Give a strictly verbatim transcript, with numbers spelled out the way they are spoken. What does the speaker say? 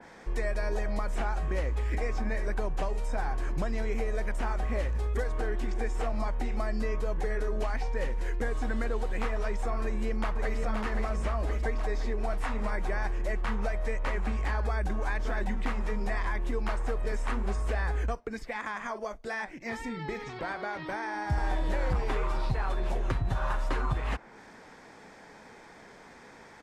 That I let my top back, edge your neck like a bow tie, money on your head like a top hat. Raspberry kicks that's on my feet, my nigga better watch that. Pedal to the middle with the headlights only in my face, I'm in my zone. Face that shit one team, my guy. Act you like that every hour. Why do I try? You can't deny. I kill myself, that's suicide. Up in the sky, high, how I fly. N C bitches, bye bye bye. Hey.